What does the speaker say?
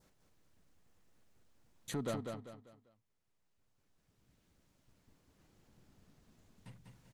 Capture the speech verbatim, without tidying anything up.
Chuta. Chuta.